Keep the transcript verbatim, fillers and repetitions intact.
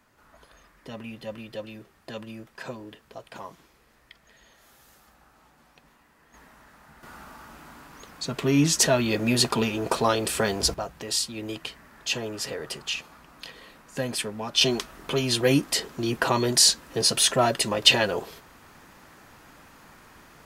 w w w dot w code dot com. So please tell your musically inclined friends about this unique Chinese heritage. Thanks for watching. Please rate, leave comments, and subscribe to my channel.